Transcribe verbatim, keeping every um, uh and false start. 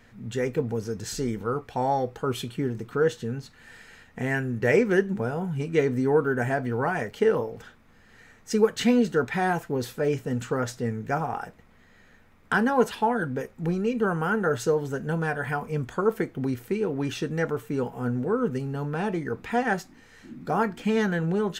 Jacob was a deceiver. Paul persecuted the Christians. And David, well, he gave the order to have Uriah killed. See, what changed their path was faith and trust in God. I know it's hard, but we need to remind ourselves that no matter how imperfect we feel, we should never feel unworthy. No matter your past, God can and will